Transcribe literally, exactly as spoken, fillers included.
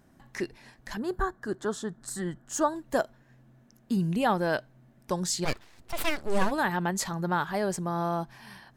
紙パック就是纸装的饮料的东西。像牛奶还蛮长的嘛，还有什么